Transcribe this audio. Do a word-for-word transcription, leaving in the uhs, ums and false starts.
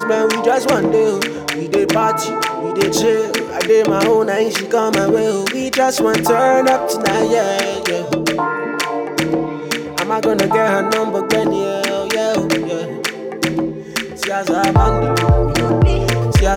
Man, we just one day, we dey party, we dey chill. I did my own, and she come my way. We just want turn up tonight, yeah, yeah. Am I gonna get her number again, yeah, yeah, yeah. She has a bandit.